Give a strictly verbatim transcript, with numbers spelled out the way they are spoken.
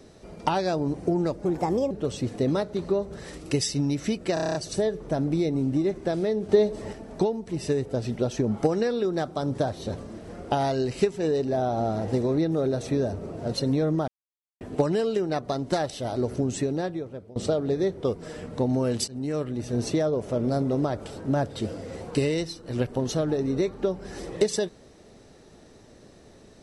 haga un, un ocultamiento sistemático que significa ser también indirectamente cómplice de esta situación, ponerle una pantalla al jefe de, la, de gobierno de la ciudad, al señor Macri, ponerle una pantalla a los funcionarios responsables de esto, como el señor licenciado Fernando Macchi, que es el responsable directo, es el